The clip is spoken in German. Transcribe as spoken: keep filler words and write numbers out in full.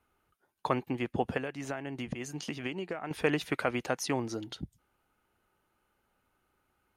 Konnten wir Propeller designen, die wesentlich weniger anfällig für Kavitation sind.